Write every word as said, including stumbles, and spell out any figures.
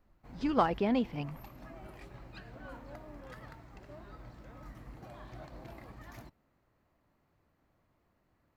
You like anything.